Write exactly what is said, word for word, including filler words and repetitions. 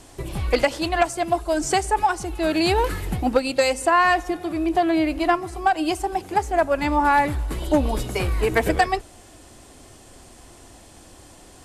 El tahini lo hacemos con sésamo, aceite de oliva, un poquito de sal, cierto pimienta, lo que le queramos sumar, y esa mezcla se la ponemos al hummus té, que perfectamente...